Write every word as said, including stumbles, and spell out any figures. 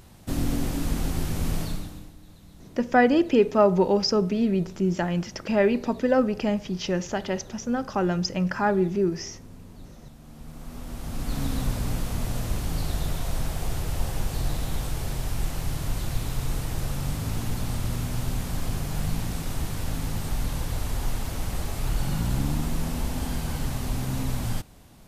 The Friday paper will also be redesigned to carry popular weekend features such as personal columns and car reviews.